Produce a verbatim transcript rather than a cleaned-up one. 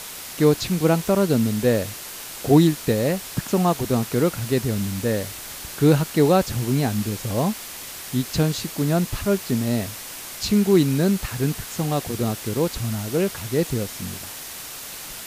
학교 친구랑 떨어졌는데 고일 때 특성화 고등학교를 가게 되었는데 그 학교가 적응이 안 돼서 이천십구 년 팔월쯤에 친구 있는 다른 특성화 고등학교로 전학을 가게 되었습니다.